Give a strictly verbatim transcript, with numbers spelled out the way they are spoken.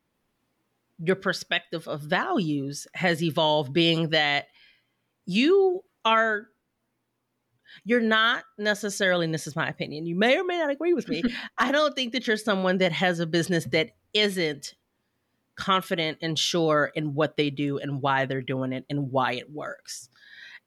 your perspective of values has evolved, being that you are, you're not necessarily, and this is my opinion, you may or may not agree with me. I don't think that you're someone that has a business that isn't confident and sure in what they do and why they're doing it and why it works.